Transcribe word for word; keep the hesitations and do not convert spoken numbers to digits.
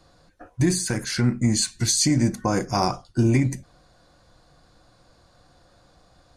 This section is preceded by a lead.